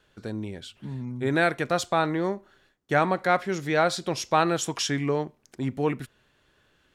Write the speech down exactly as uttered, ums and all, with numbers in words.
ταινίες. Mm. Είναι αρκετά σπάνιο και άμα κάποιος βιάσει τον σπάνε στο ξύλο, οι υπόλοιποι